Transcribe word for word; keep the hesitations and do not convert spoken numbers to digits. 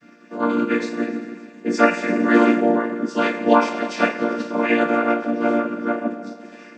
on the big screen. It's actually really boring. It's like watching a checklist. Oh yeah, that happens, that happens, that happens.